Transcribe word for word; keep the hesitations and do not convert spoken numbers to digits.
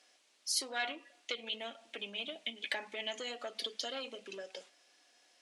Subaru terminó primero en el campeonato de constructores y de pilotos.